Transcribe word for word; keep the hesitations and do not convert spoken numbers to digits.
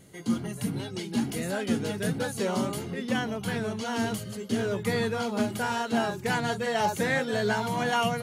Quiero que te tentación y ya no puedo más. Quiero que no bastar las ganas de hacerle el amor ahora.